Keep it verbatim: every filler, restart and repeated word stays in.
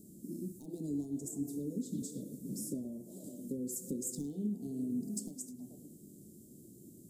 I'm in a long-distance relationship, so there's FaceTime and text.